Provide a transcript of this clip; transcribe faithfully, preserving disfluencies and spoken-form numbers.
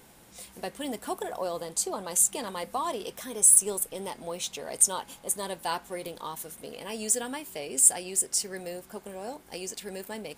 And by putting the coconut oil then too on my skin, on my body, it kind of seals in that moisture. It's not, it's not evaporating off of me. And I use it on my face. I use it to remove coconut oil. I use it to remove my makeup.